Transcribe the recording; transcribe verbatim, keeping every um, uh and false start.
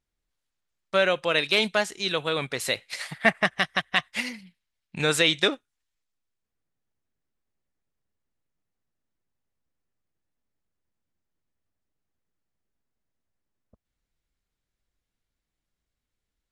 pero por el Game Pass y lo juego en P C. No sé, ¿y tú?